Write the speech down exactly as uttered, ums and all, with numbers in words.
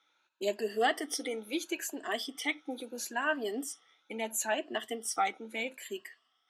Er gehörte zu den wichtigsten Architekten Jugoslawiens in der Zeit nach dem Zweiten Weltkrieg.